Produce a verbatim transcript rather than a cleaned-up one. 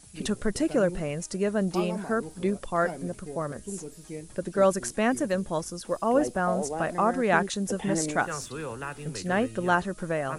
He took particular pains to give Undine her due part in the performance, but the girl's expansive impulses were always balanced by odd reactions of mistrust, and tonight the latter prevailed.